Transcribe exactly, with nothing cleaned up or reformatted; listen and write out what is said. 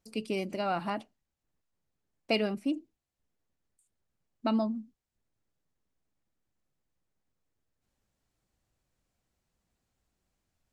que quieren trabajar, pero en fin, vamos.